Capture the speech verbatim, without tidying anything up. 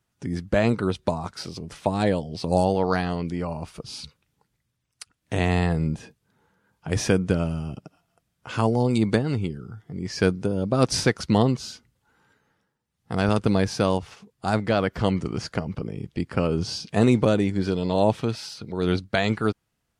these banker's boxes with files all around the office. And I said, uh, how long you been here? And he said, uh, about six months. And I thought to myself, I've got to come to this company, because anybody who's in an office where there's bankers